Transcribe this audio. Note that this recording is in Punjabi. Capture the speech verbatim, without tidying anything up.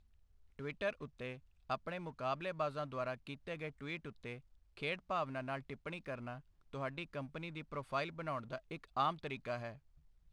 ਟਵਿੱਟਰ ਉੱਤੇ ਆਪਣੇ ਮੁਕਾਬਲੇਬਾਜ਼ਾਂ ਦੁਆਰਾ ਕੀਤੇ ਗਏ ਟਵੀਟ ਉੱਤੇ ਖੇਡ ਭਾਵਨਾ ਨਾਲ ਟਿੱਪਣੀ ਕਰਨਾ ਤੁਹਾਡੀ ਕੰਪਨੀ ਦੀ ਪ੍ਰੋਫਾਈਲ ਬਣਾਉਣ ਦਾ ਇੱਕ ਆਮ ਤਰੀਕਾ ਹੈ।